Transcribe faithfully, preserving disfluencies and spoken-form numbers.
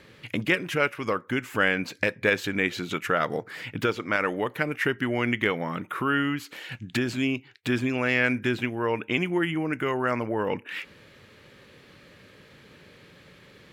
And get in touch with our good friends at Destinations of Travel. It doesn't matter what kind of trip you're wanting to go on, cruise, Disney, Disneyland, Disney World, anywhere you want to go around the world.